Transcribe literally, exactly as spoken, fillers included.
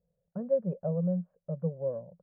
Under the Elements of the World.